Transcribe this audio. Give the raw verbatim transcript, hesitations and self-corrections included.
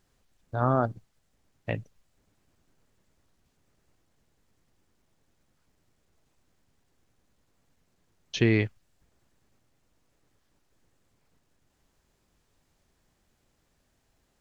No, en- sí,